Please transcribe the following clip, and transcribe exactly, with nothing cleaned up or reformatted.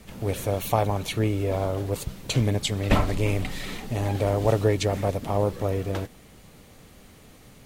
with uh, five on three uh, with two minutes remaining in the game. And uh, what a great job by the power play to